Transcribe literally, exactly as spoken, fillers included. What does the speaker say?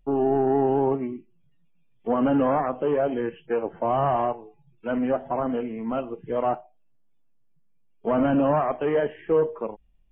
ومن أعطي الاستغفار لم يحرم المغفرة، ومن أعطي الشكر